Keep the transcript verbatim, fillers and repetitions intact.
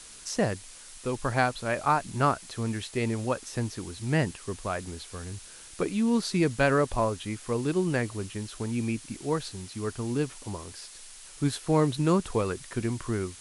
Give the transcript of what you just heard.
said, though perhaps I ought not to understand in what sense it was meant," replied Miss Vernon. "But you will see a better apology for a little negligence when you meet the Orsons you are to live amongst, whose forms no toilet could improve.